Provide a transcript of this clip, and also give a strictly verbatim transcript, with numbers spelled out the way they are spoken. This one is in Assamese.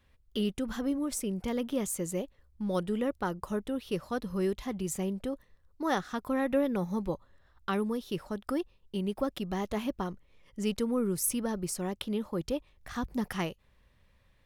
এইটো ভাবি মোৰ চিন্তা লাগি আছে যে মডুলাৰ পাকঘৰটোৰ শেষত হৈ উঠা ডিজাইনটো মই আশা কৰাৰ দৰে নহ'ব আৰু মই শেষত গৈ এনেকুৱা কিবা এটাহে পাম যিটো মোৰ ৰুচি বা বিচৰাখিনিৰ সৈতে খাপ নাখায়।